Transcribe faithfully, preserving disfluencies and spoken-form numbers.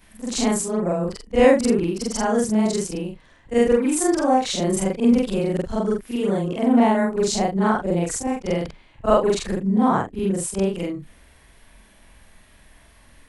The Chancellor wrote, their duty to tell His Majesty that the recent elections had indicated the public feeling in a manner which had not been expected, but which could not be mistaken.